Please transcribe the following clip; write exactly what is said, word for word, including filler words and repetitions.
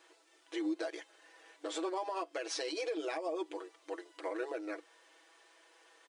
tributaria. Nosotros vamos a perseguir el lavado por, por problemas narcotráficos.